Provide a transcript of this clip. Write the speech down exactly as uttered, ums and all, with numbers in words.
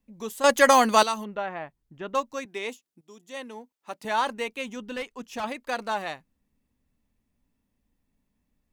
ਗੁੱਸਾ ਚੜ੍ਹਾਉਣ ਵਾਲਾ ਹੁੰਦਾ ਹੈ ਜਦੋਂ ਕੋਈ ਦੇਸ਼ ਦੂਜੇ ਨੂੰ ਹਥਿਆਰ ਦੇ ਕੇ ਯੁੱਧ ਲਈ ਉਤਸ਼ਾਹਿਤ ਕਰਦਾ ਹੈ।